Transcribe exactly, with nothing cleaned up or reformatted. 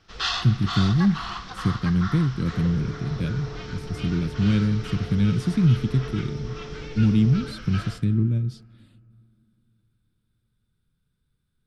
Complicado, ciertamente, yo también me lo he planteado. Nuestras células mueren, se regeneran. ¿Eso significa que morimos con esas células?